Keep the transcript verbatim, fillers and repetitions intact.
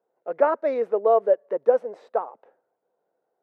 Agape is the love that, that doesn't stop.